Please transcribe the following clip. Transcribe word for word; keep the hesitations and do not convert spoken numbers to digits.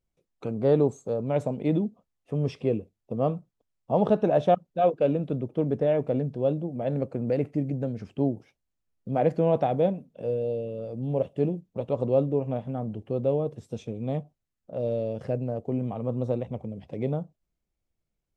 كان جايله في معصم ايده في مشكله، تمام. هم خدت الاشعه بتاعه وكلمت الدكتور بتاعي وكلمت والده، مع ان كان بقالي كتير جدا ما شفتوش. لما عرفت ان هو تعبان، آه، المهم رحت له، رحت واخد والده، رحنا رايحين عند الدكتور دوت، استشرناه. آه، خدنا كل المعلومات مثلا اللي احنا كنا محتاجينها.